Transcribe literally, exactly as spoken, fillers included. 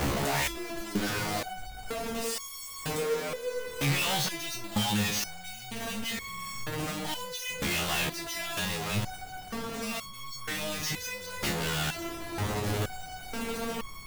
can also just hold it for me, and be allowed to chat anyway. Those are the only two things I can, uh...